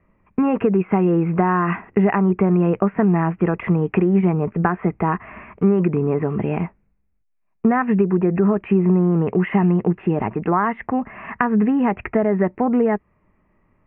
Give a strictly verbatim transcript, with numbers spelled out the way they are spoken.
Niekedy sa jej zdá, že ani ten jej osemnásťročný kríženec Baseta nikdy nezomrie. Navždy bude dlhočíznými ušami utierať dlášku a zdvíhať k Tereze podliad